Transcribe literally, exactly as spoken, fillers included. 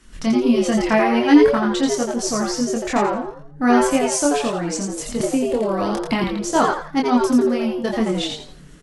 Then he is entirely unconscious of the sources of trouble, or else he has social reasons to deceive the world and himself, and ultimately the physician.